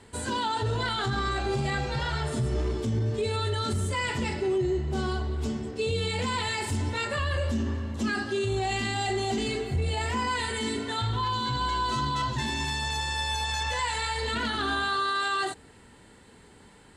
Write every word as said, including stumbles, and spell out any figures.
Solo había más yo no sé qué culpa quieres pagar aquí en el infierno de las